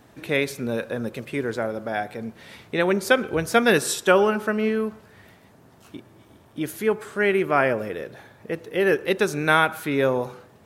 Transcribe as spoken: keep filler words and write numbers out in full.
Case and the and the computer's out of the back, and you know when some when something is stolen from you, you feel pretty violated. It it it does not feel